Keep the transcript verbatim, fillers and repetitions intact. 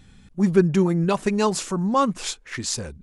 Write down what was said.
"We've been doing nothing else for months," she said.